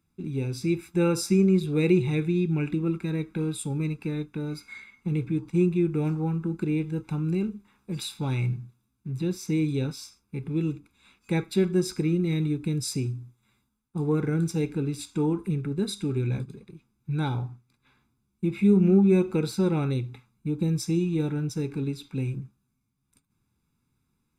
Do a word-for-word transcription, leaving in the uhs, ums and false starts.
Yes, if the scene is very heavy, multiple characters, so many characters, and if you think you don't want to create the thumbnail, it's fine. Just say yes. It will capture the screen and you can see our run cycle is stored into the studio library. Now, if you move your cursor on it, you can see your run cycle is playing.